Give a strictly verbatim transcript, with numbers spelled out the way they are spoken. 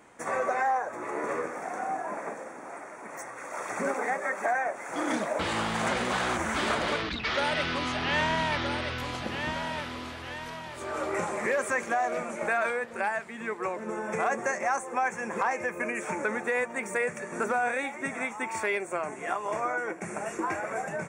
Grüß euch Leute, der Ö drei Videoblog. Heute erstmals in High Definition, damit ihr endlich seht, dass wir richtig, richtig schön sind. Jawohl!